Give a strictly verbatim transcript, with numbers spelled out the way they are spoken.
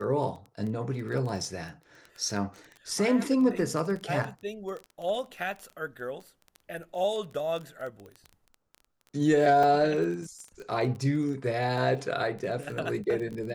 girl, and nobody realized that. So same thing with this other cat. I have a thing where all cats are girls and all dogs are boys. Yes, I do that. I definitely get into